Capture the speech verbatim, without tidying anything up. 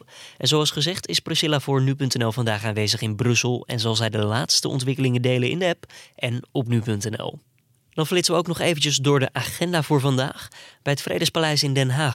En zoals gezegd is Priscilla voor nu punt n l vandaag aanwezig in Brussel en zal zij de laatste ontwikkelingen delen in de app en op nu punt n l. Dan flitsen we ook nog eventjes door de agenda voor vandaag. Bij het Vredespaleis in Den Haag